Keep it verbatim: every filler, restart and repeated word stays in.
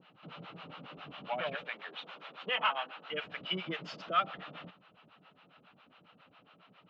Wash your fingers. Yeah, if the key gets stuck.